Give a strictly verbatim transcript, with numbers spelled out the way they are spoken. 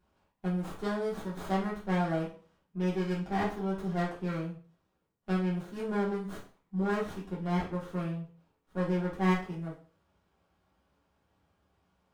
and the stillness of summer twilight made it impossible to help hearing, and in a few moments more she could not refrain, for they were talking of